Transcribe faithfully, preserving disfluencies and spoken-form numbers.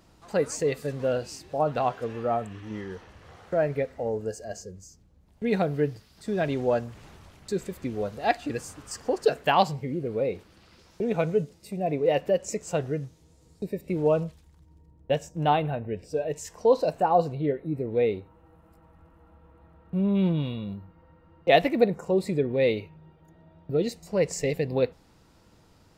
play it safe in the spawn dock of around here. Try and get all of this essence. three hundred, two ninety-one, two fifty-one. Actually, that's it's close to a thousand here either way. three hundred, two ninety-one. Yeah, that's six hundred, two fifty-one. That's nine hundred. So it's close to a thousand here either way. Hmm. Yeah, I think I've been close either way. Do I just play it safe and wait?